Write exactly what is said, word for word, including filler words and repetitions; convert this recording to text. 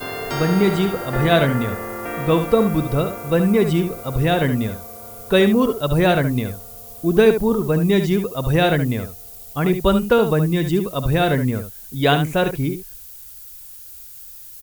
वन्यजीव अभयारण्य, गौतम बुद्ध वन्यजीव अभयारण्य, कैमूर अभयारण्य, उदयपूर वन्यजीव अभयारण्य आणि पंत वन्यजीव अभयारण्य यांसारखी